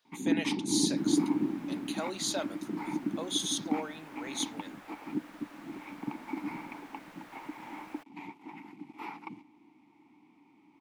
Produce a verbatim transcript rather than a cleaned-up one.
finished sixth, and Kelly seventh with post-scoring race win.